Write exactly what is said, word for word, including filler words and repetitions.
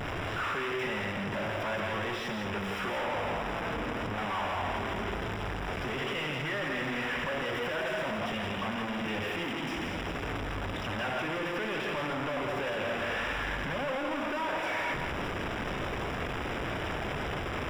creating that vibration of the floor. Now, they can hear me, but they felt something underneath their feet. And after they finished, one of them said, "No, what was that?"